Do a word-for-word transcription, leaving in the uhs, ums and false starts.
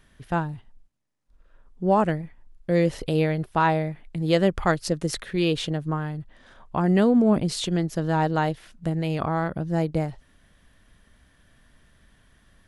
Five. Water, earth, air, and fire, and the other parts of this creation of mine, are no more instruments of thy life than they are of thy death.